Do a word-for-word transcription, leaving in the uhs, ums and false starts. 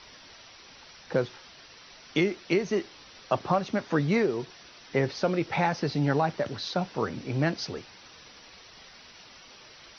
Because is it a punishment for you if somebody passes in your life that was suffering immensely?